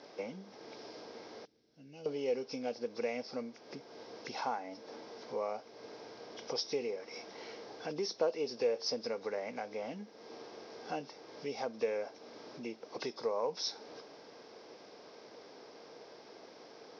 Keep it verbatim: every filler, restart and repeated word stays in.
brain. And now we are looking at the brain from behind or posteriorly. And this part is the central brain again. And we have the, the opic lobes.